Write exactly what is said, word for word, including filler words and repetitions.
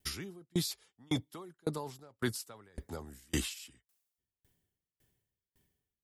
Живопись не только должна представлять нам вещи,